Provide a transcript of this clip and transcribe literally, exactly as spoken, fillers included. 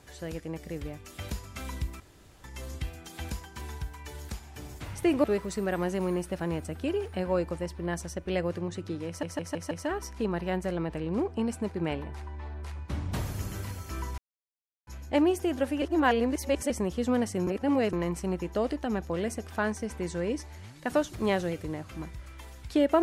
για την ακρίβεια. Στην κόρη του ήχου σήμερα μαζί μου είναι η Στεφανία Τσακίρη. Εγώ, η Κοθέσποινά σας, επιλέγω τη μουσική για εσάς και η Μαριάντζελα Μεταλλινού είναι στην επιμέλεια. Εμείς στην τροφή για τη συνεχίζουμε να συνδέουμε την ενσυνειτητότητα με πολλές εκφάνσεις της ζωής, καθώς μια ζωή την έχουμε. Και πάμε